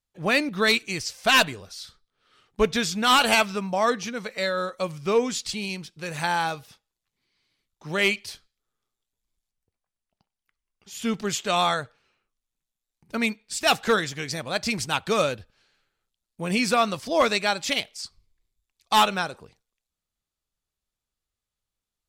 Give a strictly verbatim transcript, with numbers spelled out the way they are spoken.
when great, is fabulous, but does not have the margin of error of those teams that have great superstar. I mean, Steph Curry is a good example. That team's not good. When he's on the floor, they got a chance automatically.